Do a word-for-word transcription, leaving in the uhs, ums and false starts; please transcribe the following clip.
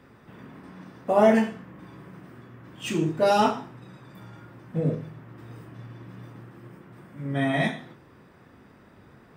पढ़ चुका हूं। मैं